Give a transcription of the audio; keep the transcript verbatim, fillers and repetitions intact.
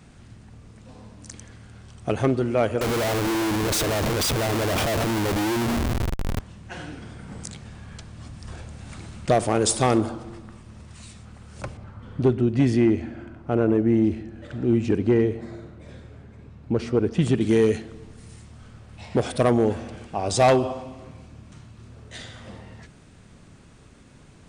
الحمد لله رب العالمين والصلاة والسلام على خاتم النبيين. تا افغانستان د دودیزې عنعنوي لوی جرګې مشورتي جرګې محترمو اعضاو